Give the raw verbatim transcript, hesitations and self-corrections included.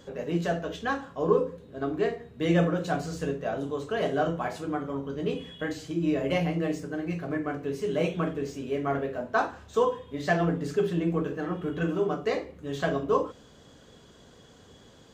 Reach ಆದ ತಕ್ಷಣ ಅವರು ನಮಗೆ ಬೇಗ ಬಿಡೋ ಚಾನ್ಸಸ್ ಇರುತ್ತೆ. ಅದಕ್ಕೋಸ್ಕರ ಎಲ್ಲರೂ ಪಾರ್ಟಿಸಿಪೇಟ್ ಮಾಡ್ಕೊಂಡ್ಕೊಳ್ತೀನಿ ಫ್ರೆಂಡ್ಸ್. ಈ ಐಡಿಯಾ ಹೆಂಗೆ ಅನಿಸ್ತದೆ ನನಗೆ ಕಮೆಂಟ್ ಮಾಡಿ ತಿಳಿಸಿ, ಲೈಕ್ ಮಾಡಿ ತಿಳಿಸಿ ಏನ್ ಮಾಡ್ಬೇಕಂತ. ಸೊ ಇನ್ಸ್ಟಾಗ್ರಾಮ್ ಡಿಸ್ಕ್ರಿಪ್ಷನ್ ಲಿಂಕ್ ಕೊಟ್ಟಿರ್ತೀನಿ ನಾನು, ಟ್ವಿಟರ್ದು ಮತ್ತೆ ಇನ್ಸ್ಟಾಗ್ರಾಮ್ದು.